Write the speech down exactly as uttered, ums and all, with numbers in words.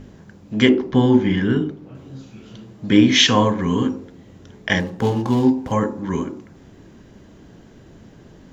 Gek Poh Ville Bayshore Road and Punggol Port Road